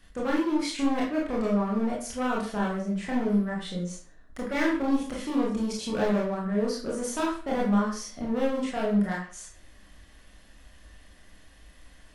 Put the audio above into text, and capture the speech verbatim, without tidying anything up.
The winding streamlet rippled along amidst wildflowers and trembling rushes. The ground beneath the feet of these two idle wanderers was a soft bed of moss and rarely trodden grass.